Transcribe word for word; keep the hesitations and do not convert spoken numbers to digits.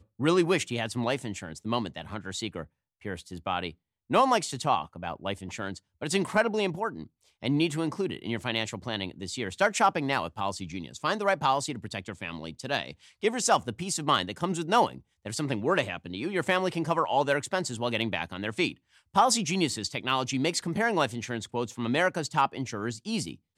really wished he had some life insurance the moment that hunter-seeker pierced his body. No one likes to talk about life insurance, but it's incredibly important, and you need to include it in your financial planning this year. Start shopping now at Policy Genius. Find the right policy to protect your family today. Give yourself the peace of mind that comes with knowing that if something were to happen to you, your family can cover all their expenses while getting back on their feet. Policy Genius's technology makes comparing life insurance quotes from America's top insurers easy.